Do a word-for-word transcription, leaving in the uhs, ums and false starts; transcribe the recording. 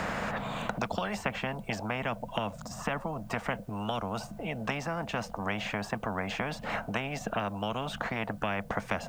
The quality section is made up of several different models. These aren't just ratios, simple ratios. These are models created by professors.